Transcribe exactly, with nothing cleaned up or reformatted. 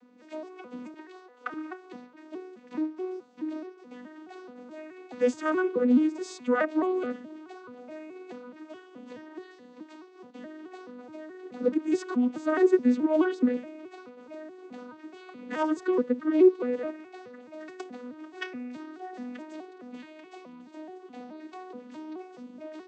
This time I'm going to use the stripe roller. Look at these cool designs that these rollers make. Now let's go with the green Play-Doh.